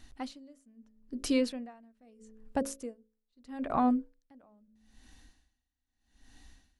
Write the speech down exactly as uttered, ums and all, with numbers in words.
As she listened, the tears ran down her face, but still she turned on and on.